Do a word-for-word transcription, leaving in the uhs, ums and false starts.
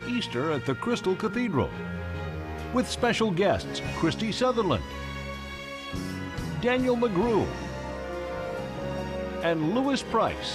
Easter at the Crystal Cathedral, with special guests Christy Sutherland, Daniel McGrew, and Louis Price.